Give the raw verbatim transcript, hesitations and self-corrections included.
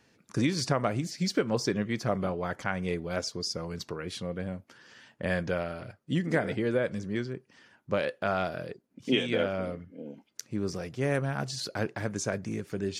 because he was just talking about, he's, he spent most of the interview talking about why Kanye West was so inspirational to him. And uh, you can kind of yeah. hear that in his music. But uh, he, yeah, um, yeah. he was like, yeah, man, I just, I, I have this idea for this